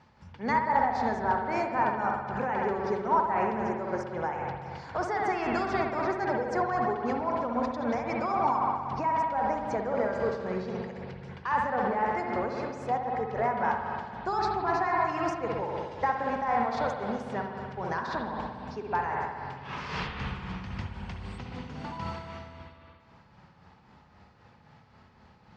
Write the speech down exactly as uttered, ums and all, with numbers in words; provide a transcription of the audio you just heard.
Напередодні звати, гарно грає у кіно та іноді добре співає. Усе це їй дуже і дуже знадобиться у майбутньому, тому що невідомо, як складеться доля розлученої жінки. А заробляти гроші все-таки треба. Тож побажаємо їй успіху та привітаємо шостим місцем у нашому хіт-параді.